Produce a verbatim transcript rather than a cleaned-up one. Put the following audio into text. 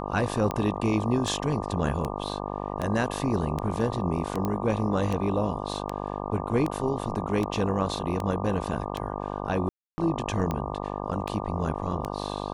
I felt that it gave new strength to my hopes, and that feeling prevented me from regretting my heavy loss. But grateful for the great generosity of my benefactor, I was fully determined on keeping my promise.